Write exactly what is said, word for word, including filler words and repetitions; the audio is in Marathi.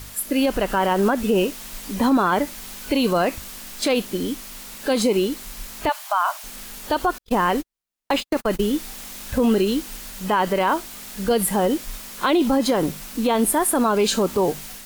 स्त्रिय प्रकारांमध्ये धमार, त्रिवट, चैती, कजरी, टप्पा, तपख्याल, अष्टपदी, ठुमरी, दादरा, गझल आणि भजन यांचा समावेश होतो.